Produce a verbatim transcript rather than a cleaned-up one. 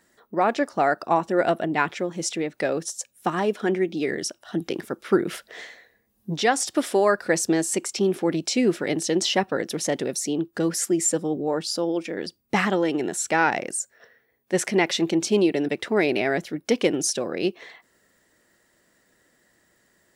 Roger Clark, author of A Natural History of Ghosts, five hundred Years of Hunting for Proof. Just before Christmas sixteen forty-two, for instance, shepherds were said to have seen ghostly Civil War soldiers battling in the skies. This connection continued in the Victorian era through Dickens' story.